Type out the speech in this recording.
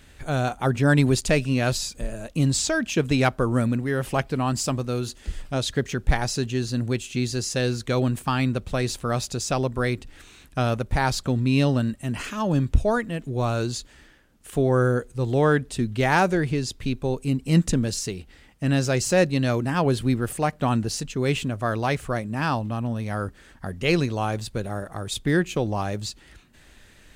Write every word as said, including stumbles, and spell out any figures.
Uh, our journey was taking us uh, in search of the upper room, and we reflected on some of those uh, scripture passages in which Jesus says, go and find the place for us to celebrate uh, the Paschal meal, and, and how important it was for the Lord to gather his people in intimacy. And as I said, you know, now as we reflect on the situation of our life right now, not only our, our daily lives, but our, our spiritual lives,